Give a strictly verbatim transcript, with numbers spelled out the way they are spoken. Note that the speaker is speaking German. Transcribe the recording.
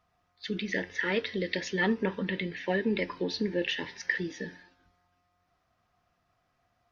Zu dieser Zeit litt das Land noch unter den Folgen der großen Wirtschaftskrise.